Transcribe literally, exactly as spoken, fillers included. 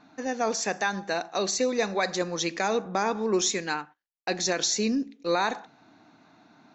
A la dècada dels setanta el seu llenguatge musical va evolucionar, exercint l'art com a terapia.